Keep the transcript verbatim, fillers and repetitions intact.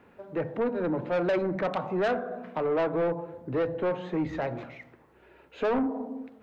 después de demostrar la incapacidad a lo largo de estos seis años. Son